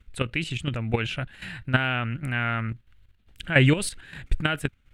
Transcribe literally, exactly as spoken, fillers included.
пятьсот тысяч, ну там больше, на э, iOS, пятнадцать